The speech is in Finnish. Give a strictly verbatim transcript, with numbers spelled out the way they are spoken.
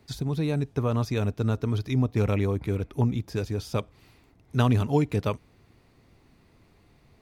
semmoisen jännittävään asiaan, että nämä tämmöiset immateriaalioikeudet on itse asiassa, nämä on ihan oikeita